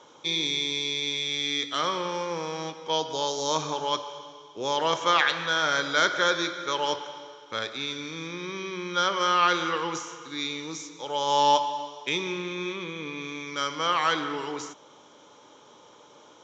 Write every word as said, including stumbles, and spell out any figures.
أنقض ظهرك ورفعنا لك ذكرك فإن مع العسر يسرا إن مع العسر